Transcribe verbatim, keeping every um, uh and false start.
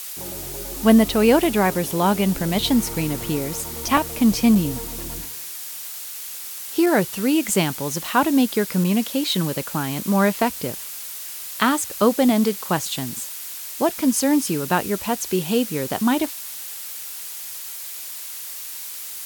When the Toyota driver's login permission screen appears, tap Continue. Here are three examples of how to make your communication with a client more effective. Ask open-ended questions. What concerns you about your pet's behavior that might affect